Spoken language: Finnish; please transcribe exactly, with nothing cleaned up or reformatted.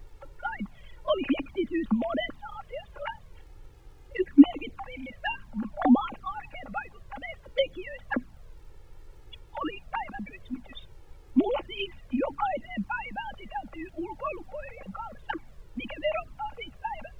on kriittisyys monessa asiassa. Yksi merkittävimmistä omaan arkeen vaikuttaneista tekijöistä oli päivän rytmitys. Mulla siis jokaiseen päivään sisältyy ulkoilukoirien kanssa, mikä verottaa siis päivän